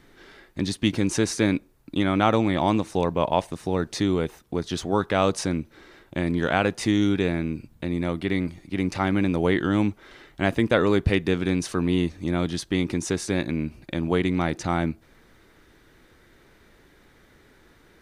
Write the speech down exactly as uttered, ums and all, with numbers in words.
and just be consistent, you know, not only on the floor, but off the floor too, with, with just workouts and, and your attitude and, and, you know, getting, getting time in in the weight room. And I think that really paid dividends for me, you know, just being consistent and, and waiting my time.